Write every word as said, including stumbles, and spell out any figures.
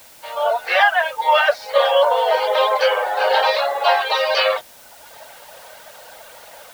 no tienen hueso.